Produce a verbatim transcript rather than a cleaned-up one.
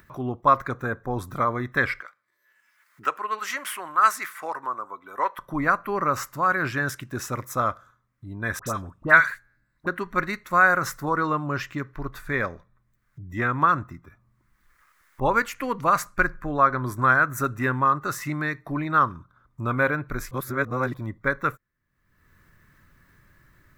ако лопатката е по-здрава и тежка. Да продължим с онази форма на въглерод, която разтваря женските сърца и не само тях, като преди това е разтворила мъжкия портфейл – диамантите. Повечето от вас, предполагам, знаят за диаманта с име Кулинан, намерен през хиляда деветстотин и пета